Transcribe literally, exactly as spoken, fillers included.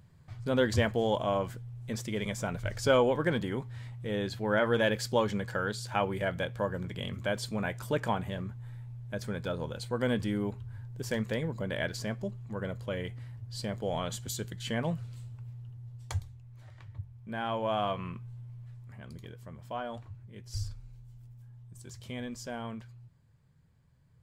Another example of instigating a sound effect. So what we're going to do is wherever that explosion occurs, how we have that programmed in the game, that's when I click on him, that's when it does all this. We're going to do the same thing. We're going to add a sample. We're going to play sample on a specific channel. Now, um, let me get it from the file. It's, it's this Canon sound.